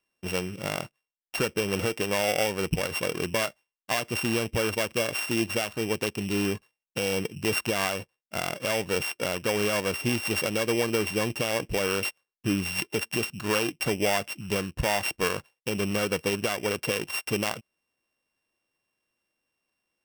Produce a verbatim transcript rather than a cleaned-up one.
and uh, tripping and hooking all, all over the place lately. But I like to see young players like that see exactly what they can do. And this guy, uh, Elvis, uh, goalie Elvis, he's just another one of those young talent players who's, it's just great to watch them prosper and to know that they've got what it takes to not